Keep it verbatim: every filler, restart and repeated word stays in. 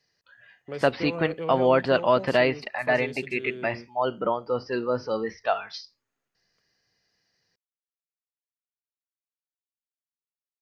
Subsequent awards are authorized and are indicated by small bronze or silver service stars.